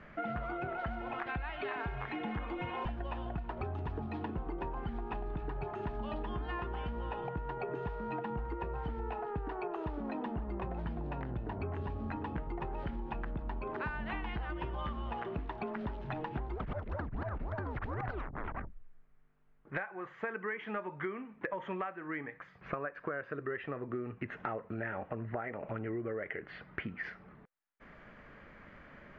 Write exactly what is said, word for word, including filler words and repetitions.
That was Celebration of Ogun, the Osunlade remix. Sunlight Square Celebration of Ogun. It's out now on vinyl on Yoruba Records. Peace.